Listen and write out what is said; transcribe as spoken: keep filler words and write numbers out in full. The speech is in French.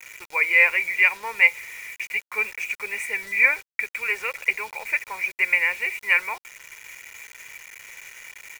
se voyait régulièrement, mais je, con- je te connaissais mieux que tous les autres. Et donc, en fait, quand je déménageais, finalement,